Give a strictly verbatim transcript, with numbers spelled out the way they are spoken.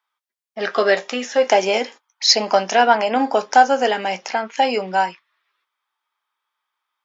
El cobertizo y taller se encontraban en un costado de la maestranza Yungay.